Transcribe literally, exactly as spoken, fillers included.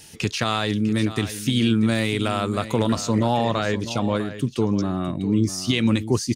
che c'ha in mente il film e la, la colonna sonora e diciamo è tutto un, un insieme, un ecosistema